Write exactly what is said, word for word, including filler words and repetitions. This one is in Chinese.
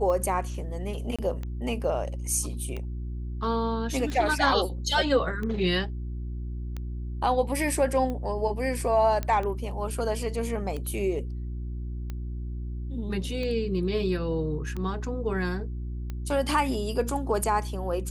国家庭的那那个那个喜剧。嗯、呃，那个叫啥？家有儿女。啊，我不是说中，我我不是说大陆片，我说的是就是美剧。美剧里面有什么中国人？就是他以一个中国家庭为主。